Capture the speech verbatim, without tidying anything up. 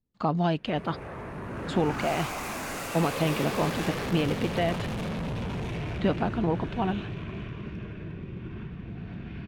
on vaikeata sulkea omat henkilökohtaiset mielipiteet työpaikan ulkopuolelle.